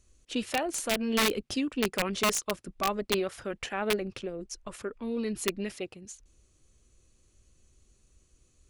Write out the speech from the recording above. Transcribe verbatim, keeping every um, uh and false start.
She felt suddenly acutely conscious of the poverty of her traveling clothes, of her own insignificance.